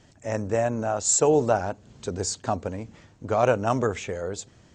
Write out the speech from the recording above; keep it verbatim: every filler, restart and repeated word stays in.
and then uh, sold that to this company, got a number of shares,